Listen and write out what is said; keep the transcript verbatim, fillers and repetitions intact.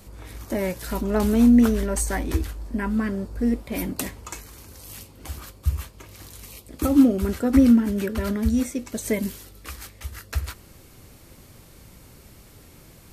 แต่ของเราไม่มีเราใส่น้ำมันพืชแทนจ้ะเพราะหมูมันก็มีมันอยู่แล้วเนาะยี่สิบเปอร์เซ็นต์